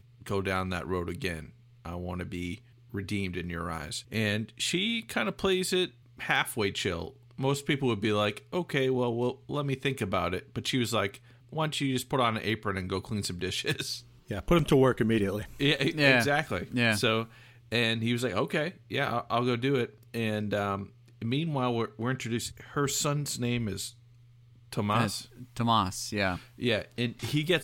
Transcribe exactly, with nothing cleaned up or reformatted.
go down that road again. I want to be redeemed in your eyes. And she kind of plays it halfway chill. Most people would be like, okay, well, well, let me think about it. But she was like, why don't you just put on an apron and go clean some dishes? Yeah, put him to work immediately. Yeah, yeah. Exactly. Yeah. So, and he was like, okay, yeah, I'll, I'll go do it. And um, meanwhile, we're, we're introduced. Her son's name is Tomas. Uh, Tomas, yeah. Yeah, and he gets